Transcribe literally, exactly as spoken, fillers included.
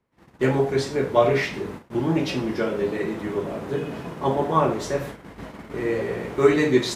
demokrasi ve barıştı. Bunun için mücadele ediyorlardı. Ama maalesef e, öyle bir